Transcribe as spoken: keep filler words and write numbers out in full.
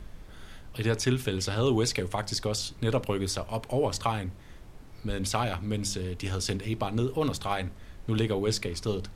Og i det her tilfælde, så havde Huesca jo faktisk også netop rykket sig op over stregen med en sejr, mens de havde sendt Eibar ned under stregen. Nu ligger Huesca i stedet